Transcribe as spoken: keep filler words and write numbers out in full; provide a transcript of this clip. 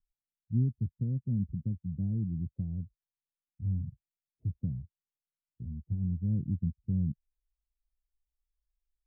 Use historical and projected value to decide when to sell. So when the time is right, you can spread